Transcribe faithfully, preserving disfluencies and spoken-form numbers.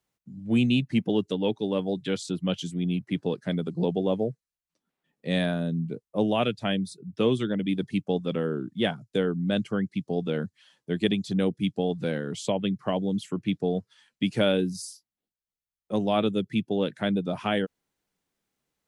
we need people at the local level just as much as we need people at kind of the global level. And a lot of times those are going to be the people that are, yeah, they're mentoring people. They're, they're getting to know people. They're solving problems for people, because a lot of the people at kind of the higher